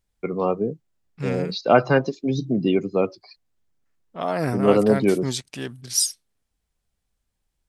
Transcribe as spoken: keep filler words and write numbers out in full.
diyorum abi. Hı Ee, hı. işte alternatif müzik mi diyoruz artık? Aynen Bunlara ne alternatif diyoruz? müzik diyebiliriz.